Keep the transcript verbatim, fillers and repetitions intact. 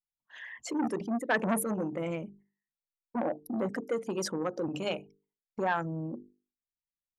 친구들이 힘들어하긴 했었는데 어 근데 그때 되게 좋았던 게 그냥